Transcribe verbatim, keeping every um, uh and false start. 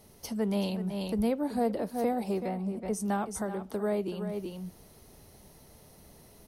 To the name, the neighborhood of Fairhaven is not part of the writing.